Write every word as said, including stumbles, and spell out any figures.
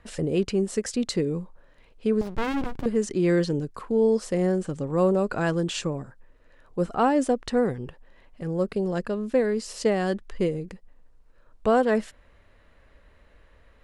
In eighteen sixty-two, he was burned up to his ears in the cool sands of the Roanoke Island shore, with eyes upturned and looking like a very sad pig. But I